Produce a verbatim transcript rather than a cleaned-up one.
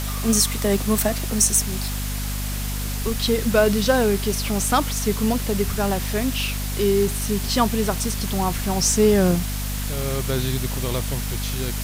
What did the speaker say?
On discute avec Moffat au Sismic. Ok, bah déjà, euh, question simple, c'est comment que tu as découvert la funk et c'est qui un peu les artistes qui t'ont influencé euh... Euh, bah, j'ai découvert la funk petit avec